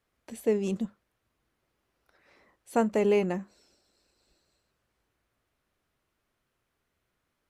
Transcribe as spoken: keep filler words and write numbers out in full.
de ese vino. Santa Elena.